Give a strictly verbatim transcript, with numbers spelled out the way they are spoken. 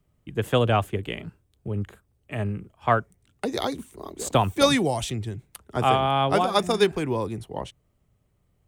the Philadelphia game when and Hart I, I, stomped Philly them. Washington. I think uh, I, th- I thought they played well against Washington.